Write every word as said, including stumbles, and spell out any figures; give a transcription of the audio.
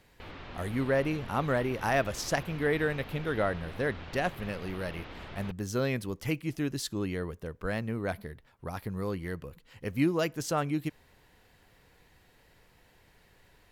Are you ready? I'm ready. I have a second grader and a kindergartner. They're definitely ready. And the Bazillions will take you through the school year with their brand new record, Rock and Roll Yearbook. If you like the song, you can...